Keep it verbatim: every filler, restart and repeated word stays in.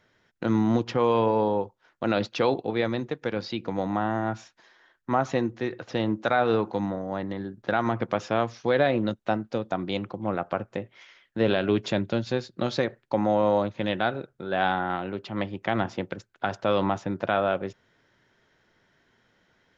Mucho, bueno, es show, obviamente, pero sí, como más, más ente- centrado como en el drama que pasaba afuera y no tanto también como la parte de la lucha. Entonces, no sé, como en general la lucha mexicana siempre ha estado más centrada a veces